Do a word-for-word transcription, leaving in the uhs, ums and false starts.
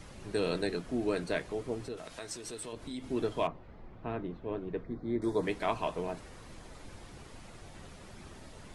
的那个顾问在沟通这了。但是是说第一步的话，他你说你的 P P 如果没搞好的话，